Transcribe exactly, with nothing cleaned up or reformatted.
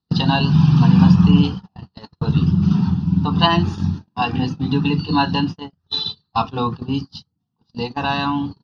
Channel money मस्ती and story. तो friends, आज मैं इस वीडियो क्लिप के माध्यम से आप लोगों के बीच कुछ लेकर आया हूँ